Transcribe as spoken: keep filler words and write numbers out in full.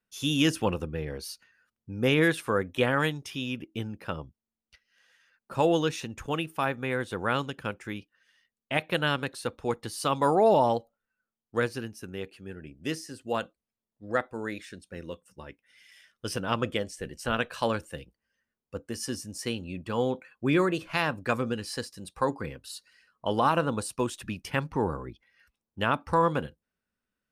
He is one of the mayors. Mayors for a Guaranteed Income. Coalition, twenty-five mayors around the country, economic support to some or all residents in their community. This is what reparations may look like. Listen, I'm against it. It's not a color thing, but this is insane. You don't, we already have government assistance programs. A lot of them are supposed to be temporary, not permanent.